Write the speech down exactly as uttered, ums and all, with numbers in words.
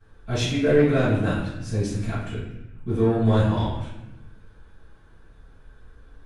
"I should be very glad of that," says the captain, "with all my heart."